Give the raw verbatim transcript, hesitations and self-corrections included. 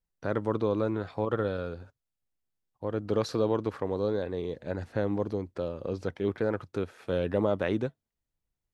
تعرف برضو والله ان حوار حوار الدراسة ده برضو في رمضان، يعني انا فاهم برضو انت قصدك ايه وكده. انا كنت في جامعة بعيدة،